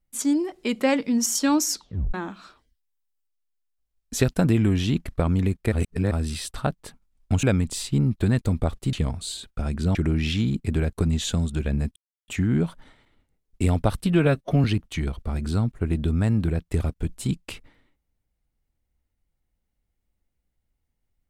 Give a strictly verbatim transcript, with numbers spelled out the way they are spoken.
médecine est-elle une science ou un art ? Certains des logiques, parmi lesquels Erasistrate, ont su que la médecine tenait en partie science, par exemple la biologie et de la connaissance de la nature, et en partie de la conjecture, par exemple les domaines de la thérapeutique